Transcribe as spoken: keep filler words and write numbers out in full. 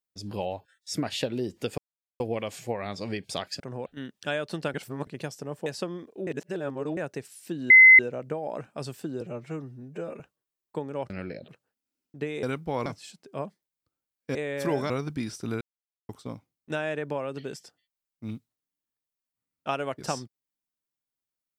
bra. Smashar lite för hårda för forehands och vips axeln. Mm. Ja, jag tror inte att för mycket kastarna får. Det som odigt dilemma är att det är fyra dagar. Alltså fyra runder. Gånger arton led. Det är, är det bara... Ja. Är... Frågar The Beast eller också? Nej, det är bara The Beast. Mm. Ja, det har varit yes. tam